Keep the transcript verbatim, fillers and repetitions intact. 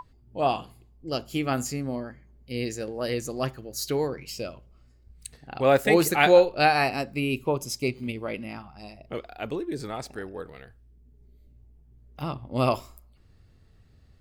Well, look, Kevon Seymour is a is a likable story. So, uh, well, I think what was the I, quote? Uh, uh, the quote's escaping me right now. Uh, I believe he's an Osprey Award winner. Oh well.